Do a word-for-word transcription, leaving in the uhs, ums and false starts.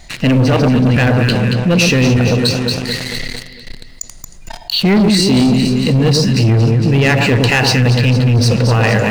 and it was ultimately fabricated. Let's show you how it looks like. Here you see, in this view, the actual casting that came from the supplier.